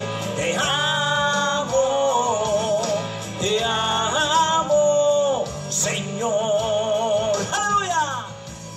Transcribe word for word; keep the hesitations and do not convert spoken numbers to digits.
Te amo, te amo, Señor.